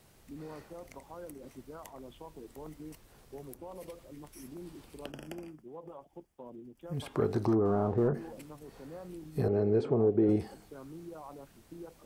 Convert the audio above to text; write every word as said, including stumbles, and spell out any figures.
لمواساة ضحايا الاعتداء على شاطئ بونجي ومطالبة المسؤولين الإسرائيليين بوضع خطة لمكافحة. Spread the glue around here, and then this one will be